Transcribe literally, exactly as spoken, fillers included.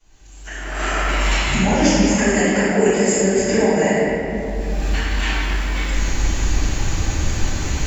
Можешь мне сказать какое-то свое строгое?